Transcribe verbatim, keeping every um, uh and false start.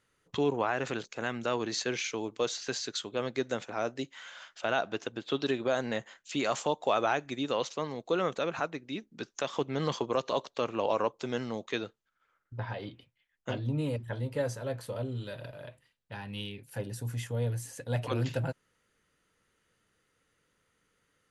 دكتور وعارف الكلام ده وريسيرش والبايوستاتستكس وجامد جدا في الحاجات دي. فلا بت- بتدرك بقى ان في افاق وابعاد جديده اصلا، وكل ما بتقابل حد جديد بتاخد منه خبرات اكتر لو قربت منه وكده. ده حقيقي. خليني خليني كده اسالك سؤال، آه، يعني فيلسوفي شويه، بس اسالك لو قول. انت